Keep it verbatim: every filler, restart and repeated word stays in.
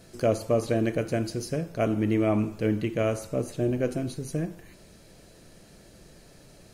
इसके आसपास रहने का चांसेस है। कल मिनिमम ट्वेंटी के आसपास रहने का चांसेस है।